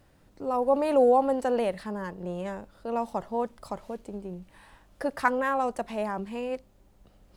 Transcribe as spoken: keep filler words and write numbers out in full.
เราก็ไม่รู้ว่ามันจะเลทขนาดนี้อ่ะคือเราขอโทษขอโทษจริงๆคือครั้งหน้าเราจะพยายามให้